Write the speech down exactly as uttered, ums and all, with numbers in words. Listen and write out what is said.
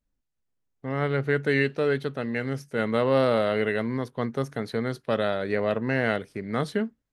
Vale, fíjate, yo ahorita de hecho también este andaba agregando unas cuantas canciones para llevarme al gimnasio.